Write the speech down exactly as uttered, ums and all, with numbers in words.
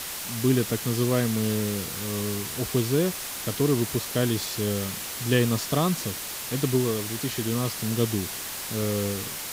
были так называемые о эф зэ, которые выпускались для иностранцев. Это было в две тысячи двенадцатом году.